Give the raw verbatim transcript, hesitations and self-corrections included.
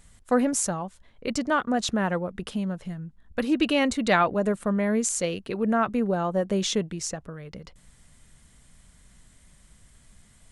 For himself, it did not much matter what became of him, but he began to doubt whether for Mary's sake it would not be well that they should be separated.